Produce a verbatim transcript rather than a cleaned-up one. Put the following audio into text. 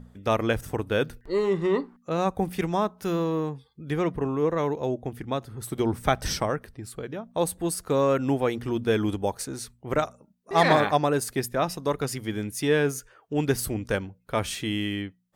dar Left four Dead. Uh-huh. A confirmat, uh, developerul lor au, au confirmat, studioul Fat Shark din Suedia, au spus că nu va include loot boxes. Vrea, yeah. am, am ales chestia asta doar ca să evidențiez unde suntem ca și